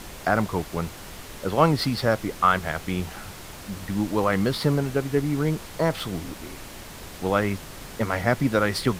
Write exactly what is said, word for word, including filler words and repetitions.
Adam Copeland. As long as he's happy, I'm happy. Do, will I miss him in a W W E ring? Absolutely. Will I? Am I happy that I still